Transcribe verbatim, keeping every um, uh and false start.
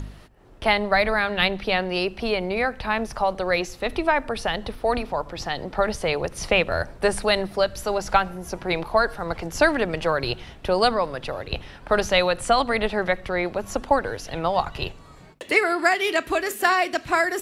Ken, right around nine p m the A P and New York Times called the race fifty-five percent to forty-four percent in Protasiewicz's favor. This win flips the Wisconsin Supreme Court from a conservative majority to a liberal majority. Protasiewicz celebrated her victory with supporters in Milwaukee. They were ready to put aside the partisan